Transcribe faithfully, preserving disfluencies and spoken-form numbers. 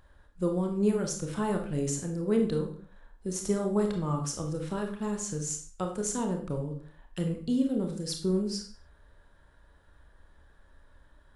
The one nearest the fireplace and the window, the still wet marks of the five glasses, of the salad bowl, and even of the spoons,